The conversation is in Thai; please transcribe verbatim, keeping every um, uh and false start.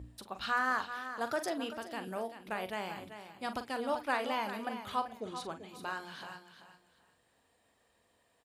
สุขภาพแล้วก็จะมีประกันโรคร้ายแรงอย่างประกันโรคร้ายแรงนี่มันครอบคลุมส่วนไหนบ้างอะคะ